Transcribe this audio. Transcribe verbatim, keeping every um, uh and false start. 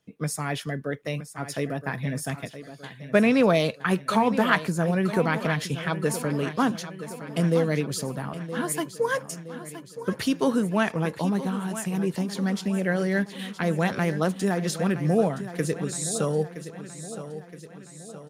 massage for my birthday. I'll tell you about that here in a second. But anyway, I called back because I wanted to go back and actually have this for late lunch. And they already were sold out. I was like, what? But people who went were like, oh my God, Sandy, thanks for mentioning it earlier. I went and I loved it. I just wanted more because it was so, because it was so, because it was so.